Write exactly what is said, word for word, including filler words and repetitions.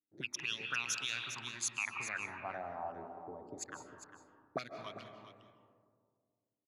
Typické obrázky, ako sa bude sparkovať v areáli. Parkovať.